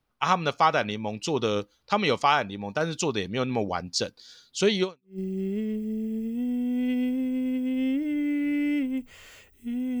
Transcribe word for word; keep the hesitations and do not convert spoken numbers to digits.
啊，他们的发展联盟做的，他们有发展联盟，但是做的也没有那么完整，所以有。